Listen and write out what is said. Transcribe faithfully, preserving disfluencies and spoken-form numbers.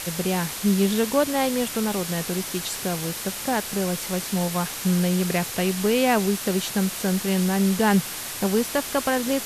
ноября. Ежегодная международная туристическая выставка открылась восьмого ноября в Тайбэе в выставочном центре Наньган. Выставка продлится